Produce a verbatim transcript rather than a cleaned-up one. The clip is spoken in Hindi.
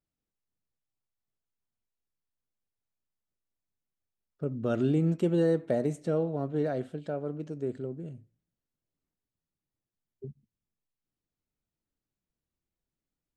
पर बर्लिन के बजाय पेरिस जाओ, वहाँ पे आईफिल टावर भी तो देख लोगे।